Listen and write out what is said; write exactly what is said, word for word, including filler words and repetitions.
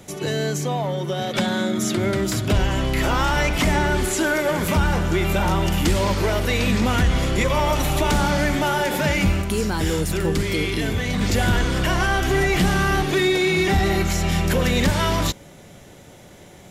Is all that answers back. I can't survive without your breath in mine. You're the fire in my veins. Geh mal los punkt de. Every happy ex calling out.